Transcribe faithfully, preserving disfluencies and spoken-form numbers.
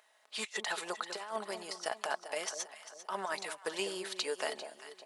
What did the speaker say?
You should have looked down when you said that, Bess. I might have believed you then.